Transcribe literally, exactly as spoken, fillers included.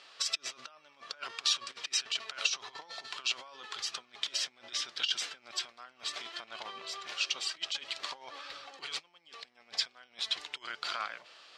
За даними перепису дві тисячі першого року проживали представники сімдесят шість національностей та народностей, що свідчить про урізноманітнення національної структури краю.